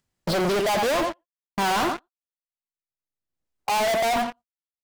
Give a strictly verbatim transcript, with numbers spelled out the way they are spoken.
जल्दी बता दो। हाँ और